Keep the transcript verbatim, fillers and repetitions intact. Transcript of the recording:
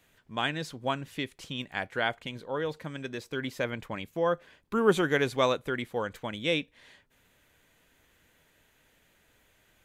minus one fifteen at DraftKings. Orioles come into this thirty-seven twenty-four. Brewers are good as well at thirty-four and twenty-eight.